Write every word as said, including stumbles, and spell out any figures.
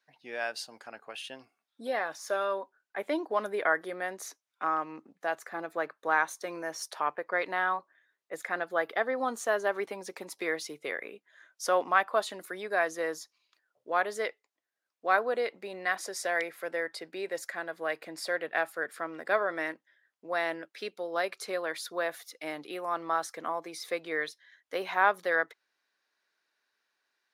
You have some kind of question? Yeah, so I think one of the arguments um, that's kind of like blasting this topic right now is kind of like everyone says everything's a conspiracy theory. So my question for you guys is, why does it, why would it be necessary for there to be this kind of like concerted effort from the government when people like Taylor Swift and Elon Musk and all these figures, they have their